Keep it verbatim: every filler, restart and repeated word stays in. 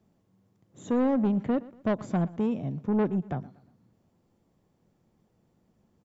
Soya Beancurd Pork Satay and Pulut Hitam